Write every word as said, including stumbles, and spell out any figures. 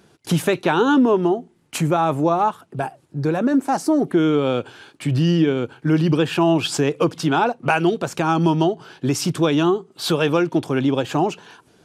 qui fait qu'à un moment, tu vas avoir, bah, de la même façon que euh, tu dis euh, le libre-échange, c'est optimal, bah non, parce qu'à un moment, les citoyens se révoltent contre le libre-échange.